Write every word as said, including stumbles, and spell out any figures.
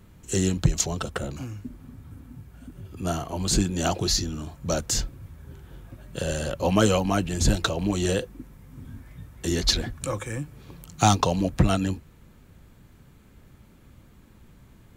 e mpemfo kakra no na omo se ni akosi no but eh omo ya omo adwense nka omo ye ye kire okay anka omo planning